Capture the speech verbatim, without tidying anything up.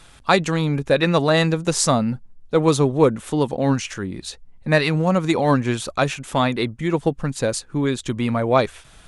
I dreamed that in the land of the sun there was a wood full of orange trees, and that in one of the oranges I should find a beautiful princess who is to be my wife.